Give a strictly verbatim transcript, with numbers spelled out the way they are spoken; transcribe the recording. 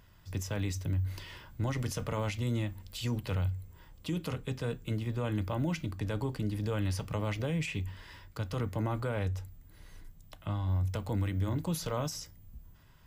специалистами. Может быть сопровождение тьютера. Тьютер – это индивидуальный помощник, педагог индивидуальный сопровождающий, который помогает э, такому ребенку с раз